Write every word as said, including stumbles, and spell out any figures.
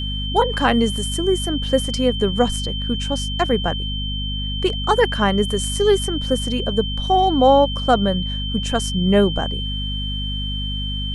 One kind is the silly simplicity of the rustic who trusts everybody. The other kind is the silly simplicity of the Pall Mall clubman who trusts nobody.